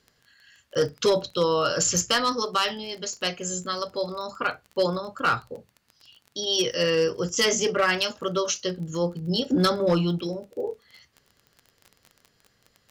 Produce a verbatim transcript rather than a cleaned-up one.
Тобто система глобальної безпеки зазнала повного, повного краху. І е, оце зібрання впродовж тих двох днів, на мою думку,